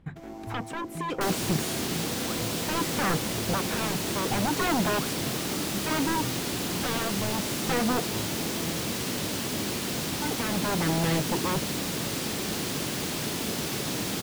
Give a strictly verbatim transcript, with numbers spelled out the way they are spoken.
For twenty oh six, Faisal Bakari from Abuja got seven thousand seven hundred ninety-eight